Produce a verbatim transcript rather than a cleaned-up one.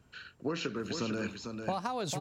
worship every Sunday. Every Sunday. Well, how is